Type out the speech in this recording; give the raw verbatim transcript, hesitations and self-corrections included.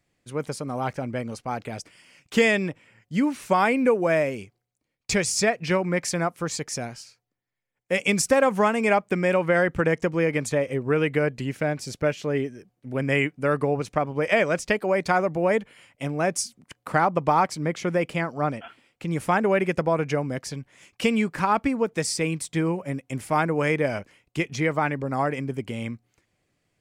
is with us on the Locked On Bengals podcast. Can you find a way to set Joe Mixon up for success? Instead of running it up the middle very predictably against a, a really good defense, especially when they their goal was probably, hey, let's take away Tyler Boyd and let's crowd the box and make sure they can't run it. Can you find a way to get the ball to Joe Mixon? Can you copy what the Saints do and, and find a way to get Giovanni Bernard into the game?